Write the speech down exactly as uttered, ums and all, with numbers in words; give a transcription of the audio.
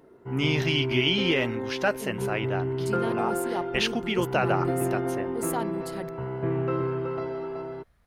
Niri gehien gustatzen zaidan kirola eskupilota da, estatzen.